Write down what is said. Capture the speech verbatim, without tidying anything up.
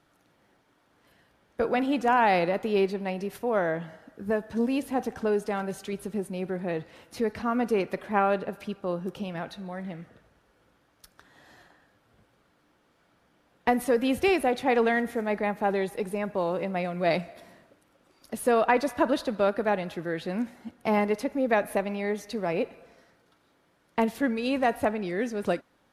But when he died at the age of ninety-four, the police had to close down the streets of his neighborhood to accommodate the crowd of people who came out to mourn him. And so these days, I try to learn from my grandfather's example in my own way. So I just published a book about introversion, and it took me about seven years to write. And for me, that seven years was like